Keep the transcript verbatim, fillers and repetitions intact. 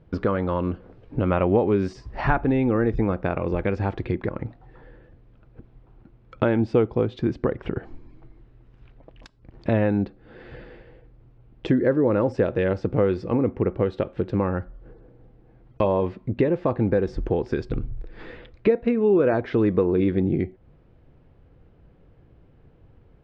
was going on, no matter what was happening or anything like that, I was like, I just have to keep going. I am so close to this breakthrough. And to everyone else out there, I suppose I'm going to put a post up for tomorrow of get a fucking better support system. Get people that actually believe in you.